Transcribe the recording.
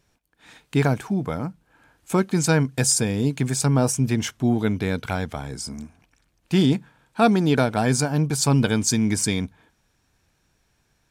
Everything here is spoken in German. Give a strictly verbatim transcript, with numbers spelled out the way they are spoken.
Gerald Huber folgt in seinem Essay gewissermaßen den Spuren der drei Weisen. Die haben in ihrer Reise einen besonderen Sinn gesehen.